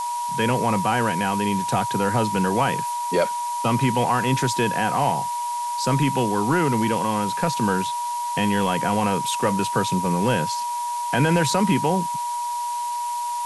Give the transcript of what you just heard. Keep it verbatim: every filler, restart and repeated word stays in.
they don't want to buy right now. They need to talk to their husband or wife. Yep. Some people aren't interested at all. Some people were rude and we don't know them as customers. And you're like, I want to scrub this person from the list. And then there's some people